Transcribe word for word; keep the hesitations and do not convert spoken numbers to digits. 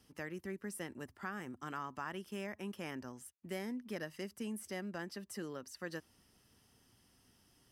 thirty-three percent with Prime on all body care and candles. Then get a fifteen-stem bunch of tulips for just